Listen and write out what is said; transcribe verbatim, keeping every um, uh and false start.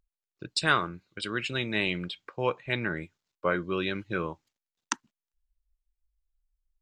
The town was originally named Port Henry by William Hill.